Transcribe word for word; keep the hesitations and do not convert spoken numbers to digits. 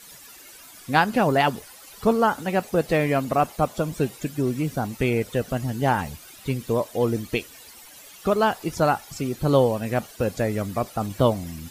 งานเข้าแล้วคนละนะครับเปิดใจยอมรับทัพช้างศึกชุดยูยี่สิบสามปีเจอปัญหาใหญ่จริงตัวโอลิมปิกคนละอิสระศรีทะโลนะครับเปิดใจยอมรับตามตรง